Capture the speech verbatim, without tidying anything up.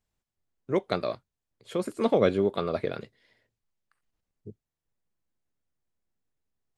ろっかんだわ。小説の方がじゅうごかんなだけだね。